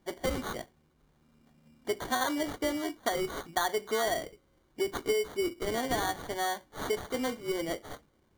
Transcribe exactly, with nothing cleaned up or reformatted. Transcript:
the person. The time has been replaced by the day, which is the International System of Units